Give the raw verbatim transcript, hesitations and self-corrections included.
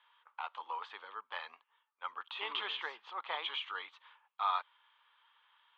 at the lowest they've ever been. Number two interest is rates. Okay. Interest rates. Uh,